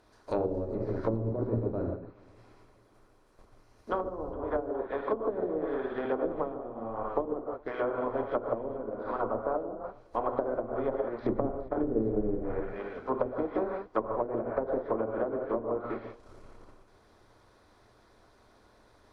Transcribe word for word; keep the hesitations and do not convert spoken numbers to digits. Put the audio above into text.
o el corte total. No, no, mira, el corte de la misma forma que lo hemos hecho hasta ahora, la semana pasada, vamos a estar en las vías principales de, de, de Ruta siete, lo cual en las calles colaterales se va a poder ir.